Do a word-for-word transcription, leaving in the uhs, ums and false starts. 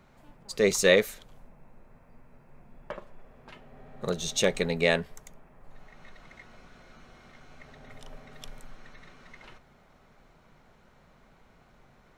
Stay safe. I'll just check in again.